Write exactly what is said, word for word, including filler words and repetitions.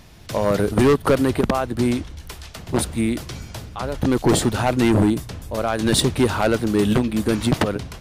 और विरोध करने के बाद भी उसकी आदत में कोई सुधार नहीं हुई और आज नशे की हालत में लुंगी गंजी पर